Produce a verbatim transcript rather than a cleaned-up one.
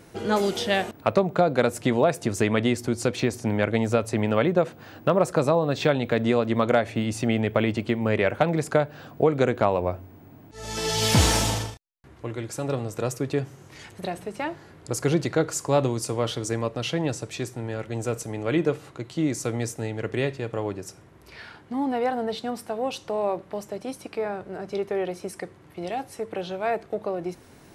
на лучшее. О том, как городские власти взаимодействуют с общественными организациями инвалидов, нам рассказала начальник отдела демографии и семейной политики мэрии Архангельска Ольга Рыкалова. Ольга Александровна, здравствуйте. Здравствуйте. Расскажите, как складываются ваши взаимоотношения с общественными организациями инвалидов, какие совместные мероприятия проводятся? Ну, наверное, начнем с того, что по статистике на территории Российской Федерации проживает около